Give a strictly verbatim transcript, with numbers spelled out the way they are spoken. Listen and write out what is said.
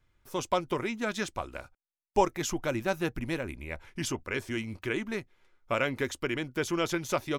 brazos, pantorrillas y espalda, porque su calidad de primera línea y su precio increíble harán que experimentes una sensación